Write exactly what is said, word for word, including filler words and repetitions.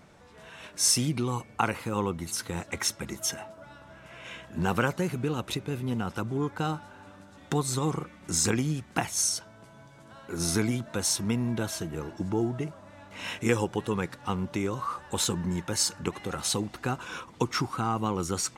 Sídlo archeologické expedice. Na vratech byla připevněna tabulka Pozor, zlý pes. Zlý pes Minda seděl u boudy, jeho potomek Antioch, osobní pes doktora Soudka, očuchával za